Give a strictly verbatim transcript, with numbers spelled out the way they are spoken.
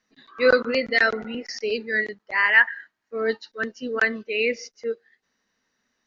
You agree that we save your data for twenty-one days to